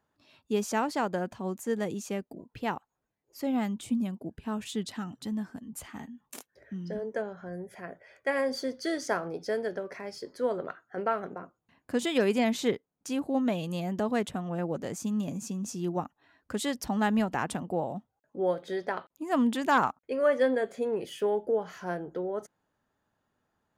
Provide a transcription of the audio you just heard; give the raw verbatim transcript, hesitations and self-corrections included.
也小小的投资了一些股票。虽然去年股票市场真的很惨，嗯，真的很惨，但是至少你真的都开始做了嘛，很棒很棒。可是有一件事，几乎每年都会成为我的新年新希望，可是从来没有达成过哦。我知道。你怎么知道？因为真的听你说过很多次。